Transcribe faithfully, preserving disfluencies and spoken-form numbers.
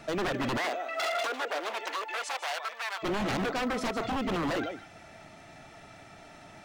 होइन गरिदिनु भयो त्यसले भन्ने बित्तिकै पैसा भए पनि नराख्नु हाम्रो काउन्टर साथ किन दिनु मलाई